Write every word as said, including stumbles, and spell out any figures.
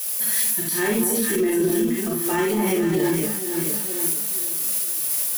verteilt sich die Memory auf beide Hände.